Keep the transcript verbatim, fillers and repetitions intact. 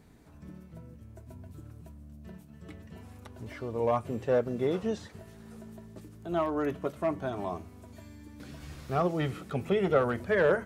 Ensure the locking tab engages. And now we're ready to put the front panel on. Now that we've completed our repair,